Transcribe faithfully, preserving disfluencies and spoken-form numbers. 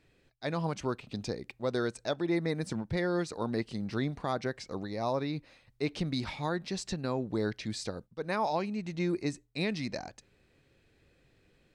I know how much work it can take. Whether it's everyday maintenance and repairs or making dream projects a reality, it can be hard just to know where to start. But now all you need to do is Angie that.